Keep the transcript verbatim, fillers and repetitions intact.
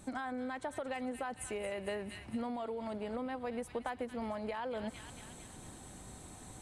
În această organizație de numărul unu din lume voi disputa titlul mondial în